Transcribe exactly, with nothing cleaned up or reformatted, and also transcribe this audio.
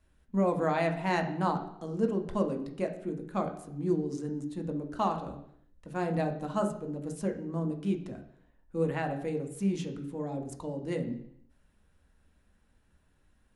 Moreover, I have had not a little pulling to get through the carts of mules into the Mercato to find out the husband of a certain Monachita, who had had a fatal seizure before I was called in.